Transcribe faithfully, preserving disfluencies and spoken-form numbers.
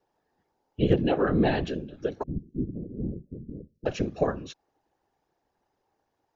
He had never imagined that such importance